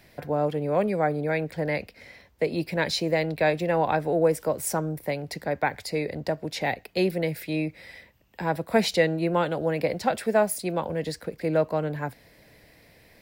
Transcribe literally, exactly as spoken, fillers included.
world and you're on your own in your own clinic, that you can actually then go, do you know what, I've always got something to go back to and double check. Even if you have a question, you might not want to get in touch with us, you might want to just quickly log on and have